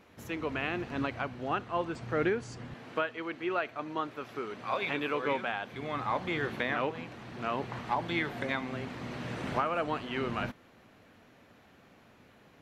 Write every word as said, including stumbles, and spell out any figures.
single man, and like I want all this produce, but it would be like a month of food, and it it'll go you. bad. If you want? I'll be your family. Nope. Nope. I'll be your family. Why would I want you in my